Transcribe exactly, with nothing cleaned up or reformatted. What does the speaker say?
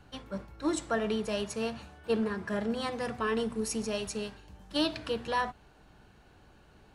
એ બધું જ પલળી જાય છે, તેમના ઘરની અંદર પાણી ઘૂસી જાય છે. કેટ કેટલા